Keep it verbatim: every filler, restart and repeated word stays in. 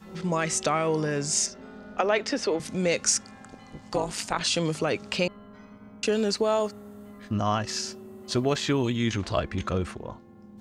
My style is, I like to sort of mix goth fashion with like king fashion as well. Nice. So what's your usual type you go for?